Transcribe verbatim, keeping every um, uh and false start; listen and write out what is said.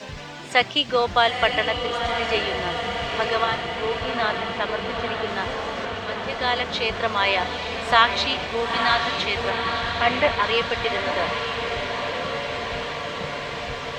സഖി ഗോപാൽ പട്ടണത്തിൽ സ്ഥിതി ചെയ്യുന്ന ഭഗവാൻ ഗോപിനാഥൻ സമർപ്പിച്ചിരിക്കുന്ന മധ്യകാല ക്ഷേത്രമായ സാക്ഷി ഗോപിനാഥ ക്ഷേത്രം പണ്ട് അറിയപ്പെട്ടിരുന്നത്